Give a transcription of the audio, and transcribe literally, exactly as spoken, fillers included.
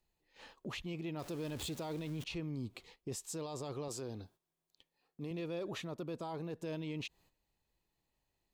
Už nikdy na tebe nepřitáhne ničemník, je zcela zahlazen. Ninive už na tebe táhne ten, jenž